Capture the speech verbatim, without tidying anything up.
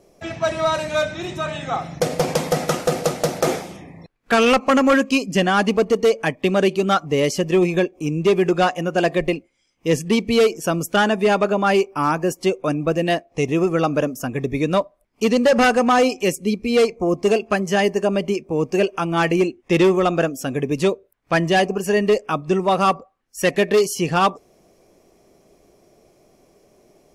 പരിവാരങ്ങളെ തിരിച്ചറിയുക. കള്ളപ്പണമൊഴുക്കി ജനാധിപത്യത്തെ അട്ടിമറിക്കുന്ന ദേശദ്രോഹികൾ ഇന്ത്യ വിടുക എന്ന തലക്കെട്ടിൽ എസ് ഡി പി ഐ സംസ്ഥാന വ്യാപകമായി ആഗസ്റ്റ് ഒൻപതിന് തെരുവ് വിളംബരം സംഘടിപ്പിക്കുന്നു. ഇതിന്റെ ഭാഗമായി S D P I Pothukal panchayat committee Pothukal അങ്ങാടിയിൽ തെരുവ് വിളംബരം സംഘടിപ്പിച്ചു. Panchayat president Abdul Wahab, secretary Shihab,